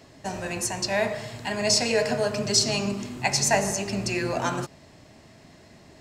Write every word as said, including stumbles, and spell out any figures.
The Moving Center, and I'm going to show you a couple of conditioning exercises you can do on the